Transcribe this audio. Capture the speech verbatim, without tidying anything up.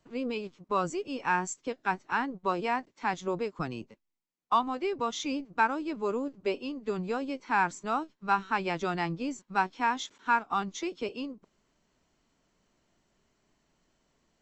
ریمیک بازی است که قطعاً باید تجربه کنید. آماده باشید برای ورود به این دنیای ترسناک و هیجان انگیز و کشف هر آنچه که این